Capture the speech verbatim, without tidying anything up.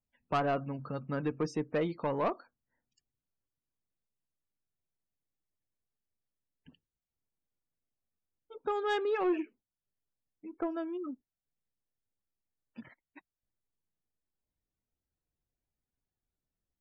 parado num canto, não, depois você pega e coloca. Então não é miojo. Então não é miojo.